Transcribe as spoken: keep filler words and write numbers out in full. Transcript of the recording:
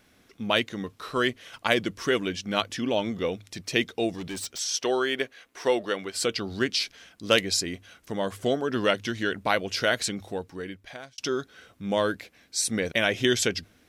Micah McCurry. I had the privilege not too long ago to take over this storied program with such a rich legacy from our former director here at Bible Tracts Incorporated, Pastor Mark Smith. And I hear such